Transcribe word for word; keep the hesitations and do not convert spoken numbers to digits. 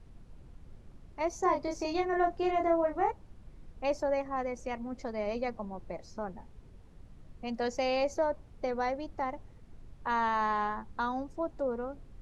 Exacto, y si ella no lo quiere devolver, eso deja de desear mucho de ella como persona. Entonces eso te va a evitar a, a un futuro